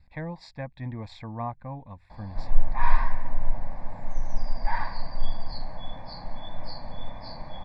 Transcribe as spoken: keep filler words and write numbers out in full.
Carol stepped into a sirocco of furnace heat.